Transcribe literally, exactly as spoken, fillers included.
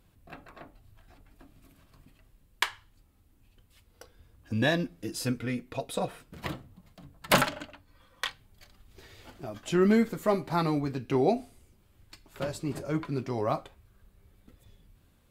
And then it simply pops off. Now, to remove the front panel with the door, first need to open the door up.